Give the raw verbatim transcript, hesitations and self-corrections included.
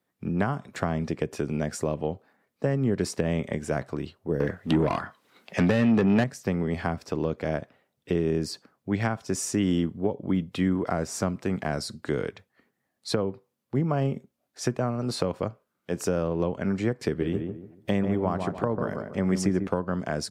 not trying to get to the next level, then you're just staying exactly where you are. And then the next thing we have to look at is we have to see what we do as something as good. So we might sit down on the sofa. It's a low energy activity, and we watch a program, and we see the program as